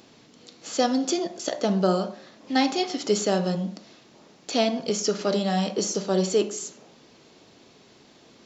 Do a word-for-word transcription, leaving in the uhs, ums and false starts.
seventeen September nineteen fifty seven, ten is to forty nine is to forty six.